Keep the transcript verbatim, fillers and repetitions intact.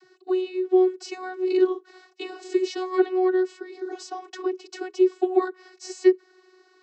We want to reveal the official running order for Eurosong twenty twenty-four.